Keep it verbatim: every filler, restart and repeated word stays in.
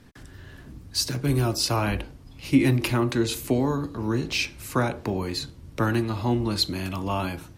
Stepping outside, he encounters four rich frat boys burning a homeless man alive.